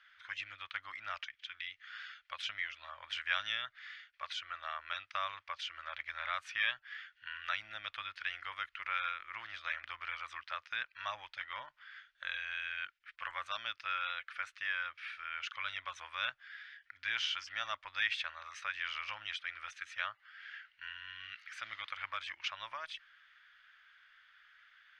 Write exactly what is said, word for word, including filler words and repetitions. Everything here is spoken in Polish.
Podchodzimy do tego inaczej, czyli patrzymy już na odżywianie, patrzymy na mental, patrzymy na regenerację, na inne metody treningowe, które również dają dobre rezultaty. Mało tego, wprowadzamy te kwestie w szkolenie bazowe, gdyż zmiana podejścia na zasadzie, że żołnierz to inwestycja, chcemy go trochę bardziej uszanować.